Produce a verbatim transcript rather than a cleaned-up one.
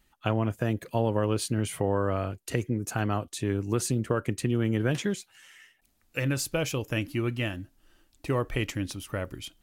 I want to thank all of our listeners for uh, taking the time out to listening to our continuing adventures. And a special thank you again to our Patreon subscribers.